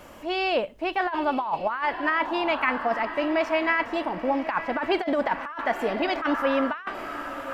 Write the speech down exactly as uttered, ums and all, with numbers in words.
พี่พี่กำลังจะบอกว่าหน้าที่ในการโค้ช acting ไม่ใช่หน้าที่ของผู้กำกับใช่ปะพี่จะดูแต่ภาพแต่เสียงพี่ไปทำฟิล์มปะ